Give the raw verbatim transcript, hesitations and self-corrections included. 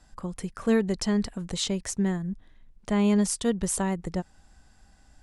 Difficulty cleared the tent of the Sheikh's men. Diana stood beside the dog.